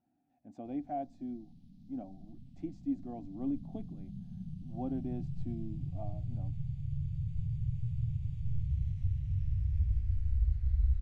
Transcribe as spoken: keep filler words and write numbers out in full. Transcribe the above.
And so they've had to, you know, teach these girls really quickly what it is to, uh, you know,